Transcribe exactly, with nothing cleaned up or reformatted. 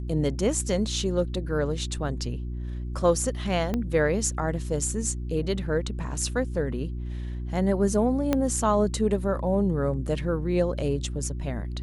In the distance she looked a girlish twenty. Close at hand, various artifices aided her to pass for thirty, and it was only in the solitude of her own room that her real age was apparent.